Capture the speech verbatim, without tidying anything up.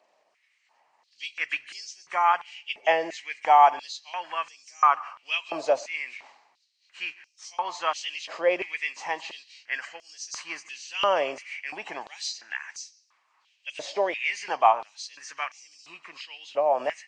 It begins with God, it ends with God, and this all-loving God welcomes us in. He calls us and is created with intention and wholeness as He is designed, and we can rest in that. That the story isn't about us, and it's about Him, and He controls it all, and that's